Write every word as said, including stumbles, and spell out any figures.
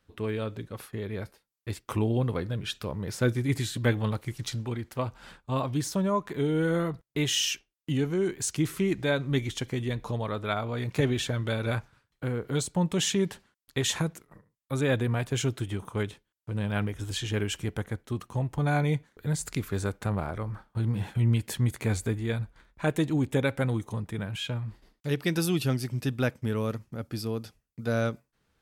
tolja addig a férjet. Egy klón, vagy nem is tudom mi. Szóval itt, itt is meg vannak egy kicsit borítva a viszonyok, ö, és jövő, skifi, de mégiscsak egy ilyen kamaradráva, ilyen kevés emberre ö, összpontosít, és hát az Erdély Mátyásról tudjuk, hogy, hogy nagyon emlékezetes és erős képeket tud komponálni. Én ezt kifejezetten várom, hogy, mi, hogy mit, mit kezd egy ilyen. Hát egy új terepen, új kontinensen. Egyébként ez úgy hangzik, mint egy Black Mirror epizód, de